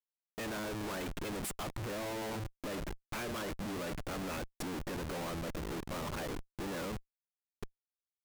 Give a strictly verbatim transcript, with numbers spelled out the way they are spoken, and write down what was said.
and I'm like, and it's uphill, like, I might be like, I'm not gonna go on like a really fun hike, you know?